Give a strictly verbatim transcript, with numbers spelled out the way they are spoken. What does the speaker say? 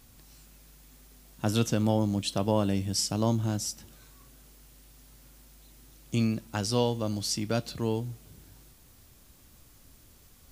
حضرت امام مجتبی علیه السلام هست. این عذاب و مصیبت رو